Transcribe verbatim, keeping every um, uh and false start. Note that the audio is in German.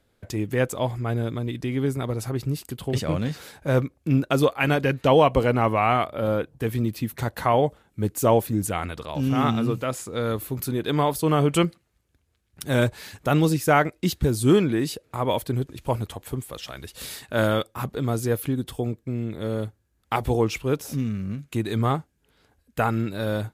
Wäre jetzt auch meine, meine Idee gewesen, aber das habe ich nicht getrunken. Ich auch nicht. Ähm, also einer der Dauerbrenner war äh, definitiv Kakao mit sau viel Sahne drauf. Mm. Ja? Also das äh, funktioniert immer auf so einer Hütte. Äh, dann muss ich sagen, ich persönlich habe auf den Hütten, ich brauche eine Top fünf wahrscheinlich, äh, habe immer sehr viel getrunken, äh, Aperol Spritz, mm. geht immer. Dann äh,